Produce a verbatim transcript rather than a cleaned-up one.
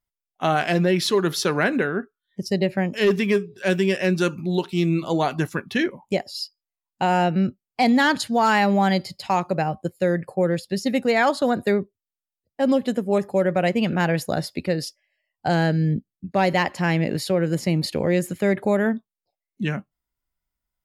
uh, and they sort of surrender, it's a different. I think it. I think it ends up looking a lot different too. Yes, um, and that's why I wanted to talk about the third quarter specifically. I also went through and looked at the fourth quarter, but I think it matters less because um, by that time it was sort of the same story as the third quarter. Yeah.